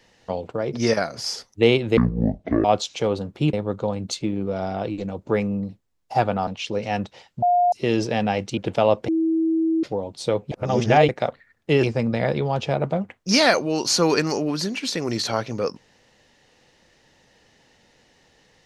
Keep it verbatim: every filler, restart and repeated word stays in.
world, right? Yes. They they were God's chosen people. They were going to uh, you know, bring heaven on actually, and this is an idea developing world. So you know, mm-hmm. pick up anything there that you want to chat about? Yeah, well, so and what was interesting when he's talking about